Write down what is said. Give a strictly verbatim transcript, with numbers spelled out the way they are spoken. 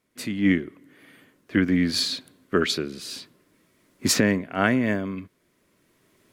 to you through these verses. He's saying, I am